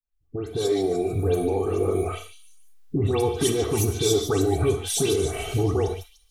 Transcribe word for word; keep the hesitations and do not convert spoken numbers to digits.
voteringen den morgonen. Idag skulle jag fokusera på min hustru och dotter.